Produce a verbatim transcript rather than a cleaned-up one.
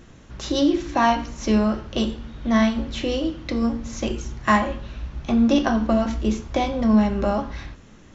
T five zero eight nine three two six I and date of birth is ten November